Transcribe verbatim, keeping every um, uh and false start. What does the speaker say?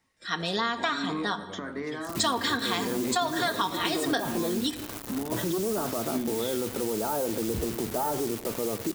卡梅拉大喊道：“照看孩，照看好孩子们！”